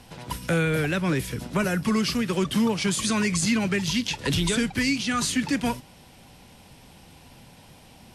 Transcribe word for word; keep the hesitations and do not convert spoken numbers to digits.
Euh, la bande F M. Voilà, le Polo Show est de retour. Je suis en exil en Belgique. Ce pays que j'ai insulté pendant...